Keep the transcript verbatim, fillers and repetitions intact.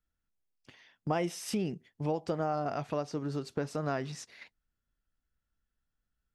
Mas sim, voltando a, a falar sobre os outros personagens.